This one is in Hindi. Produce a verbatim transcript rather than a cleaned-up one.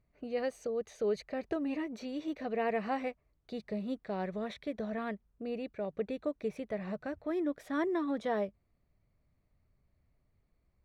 यह सोच सोचकर तो मेरा जी ही घबरा रहा है कि कहीं कार वॉश के दौरान मेरी प्रॉपर्टी को किसी तरह का कोई नुकसान न हो जाए।